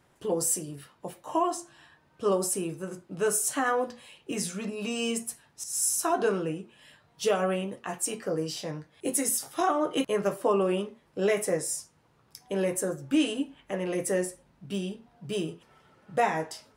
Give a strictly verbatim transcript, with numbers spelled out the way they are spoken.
plosive. Of course, plosive. The, the sound is released suddenly during articulation. It is found in the following letters. In letters B and in letters B, B. Bad,